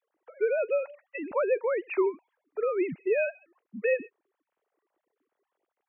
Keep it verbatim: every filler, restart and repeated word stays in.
Grada en Gualeguaychú, provincia de